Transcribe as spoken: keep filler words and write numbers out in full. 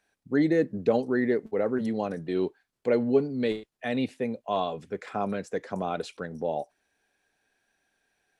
Read it, don't read it, whatever you want to do. But I wouldn't make anything of the comments that come out of spring ball.